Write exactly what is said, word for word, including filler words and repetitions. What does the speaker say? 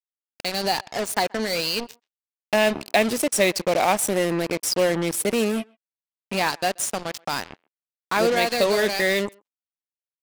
I know that aside from Reed. Um, I'm just excited to go to Austin and like explore a new city. Yeah, that's so much fun. I With would rather my coworkers. Go to,